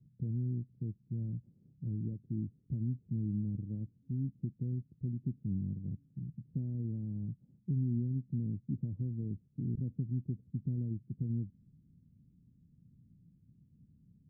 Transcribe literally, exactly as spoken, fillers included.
to nie jest kwestia jakiejś panicznej narracji, czy też politycznej narracji. Cała umiejętność i fachowość pracowników szpitala jest zupełnie